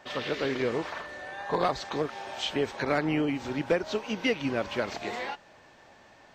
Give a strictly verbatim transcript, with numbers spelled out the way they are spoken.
To juniorów. Koła skocznie w Kraniu i w Libercu i biegi narciarskie.